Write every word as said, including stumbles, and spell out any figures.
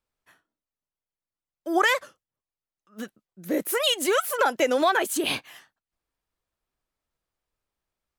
俺べ別にジュースなんて飲まないし。